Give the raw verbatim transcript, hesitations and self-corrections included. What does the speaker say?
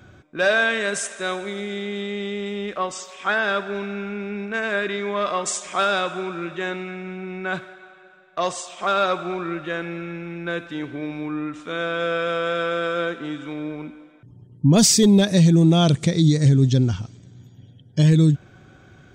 لا يستوي أصحاب النار وأصحاب الجنة أصحاب الجنة هم الفائزون. مسن أهل النار كأي أهل الجنة أهل